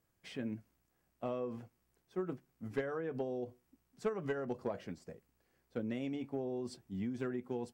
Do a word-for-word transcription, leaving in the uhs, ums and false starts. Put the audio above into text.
of sort of variable, sort of a variable collection state. So name equals, user equals,